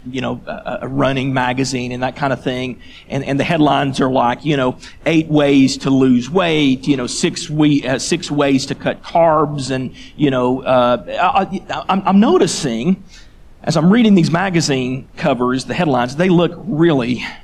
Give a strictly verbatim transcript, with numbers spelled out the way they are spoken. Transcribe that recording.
you know, a, a running magazine and that kind of thing. And, and the headlines are like, you know, eight ways to lose weight, you know, six we, uh, six ways to cut carbs. And, you know, uh, I, I'm, I'm noticing as I'm reading these magazine covers, the headlines, they look really